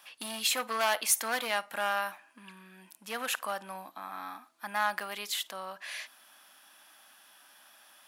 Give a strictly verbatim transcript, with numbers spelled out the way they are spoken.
И еще была история про м, девушку одну. А, она говорит, что